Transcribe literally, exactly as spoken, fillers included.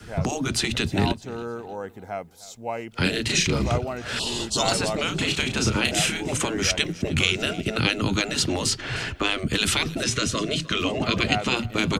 vorgezüchteten eine Tischlampe. Sowas ist möglich durch das Einfügen von bestimmten Genen in einen Organismus. Beim Elefanten ist das noch nicht gelungen, aber etwa bei